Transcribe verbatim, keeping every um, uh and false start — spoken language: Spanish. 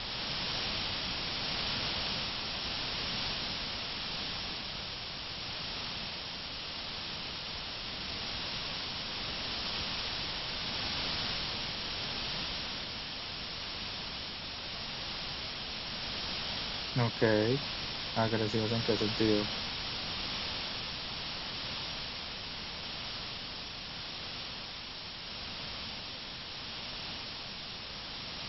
Ok. ¿Agresivos en qué sentido?